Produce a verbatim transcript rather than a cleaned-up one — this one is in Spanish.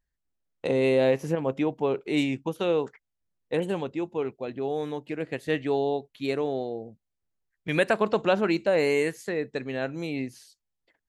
Eh, ese es el motivo por, y justo ese es el motivo por el cual yo no quiero ejercer, yo quiero, mi meta a corto plazo ahorita es eh, terminar mis